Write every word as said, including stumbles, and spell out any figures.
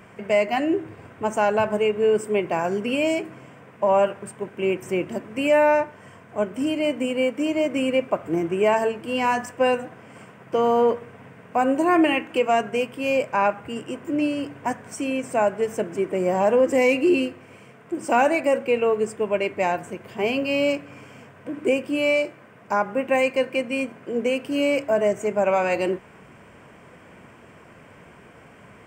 बैगन मसाला भरे हुए उसमें डाल दिए और उसको प्लेट से ढक दिया और धीरे धीरे धीरे धीरे पकने दिया हल्की आंच पर। तो पंद्रह मिनट के बाद देखिए आपकी इतनी अच्छी स्वादिष्ट सब्ज़ी तैयार हो जाएगी। तो सारे घर के लोग इसको बड़े प्यार से खाएंगे। तो देखिए आप भी ट्राई करके दी देखिए और ऐसे भरवा बैगन